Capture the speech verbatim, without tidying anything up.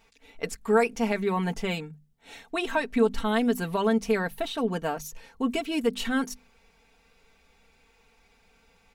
It's great to have you on the team. We hope your time as a volunteer official with us will give you the chance